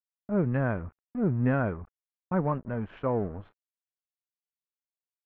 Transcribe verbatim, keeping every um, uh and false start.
Oh no, oh no, I want no souls.